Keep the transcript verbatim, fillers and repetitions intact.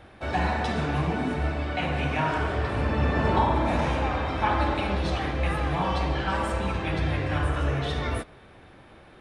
Back to the moon and beyond. Already, private industry is launching high-speed internet constellations.